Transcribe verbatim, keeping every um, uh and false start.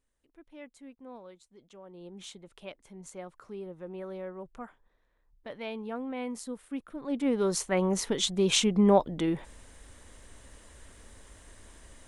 Prepared to acknowledge that John Ames should have kept himself clear of Amelia Roper. But then young men so frequently do those things which they should not do.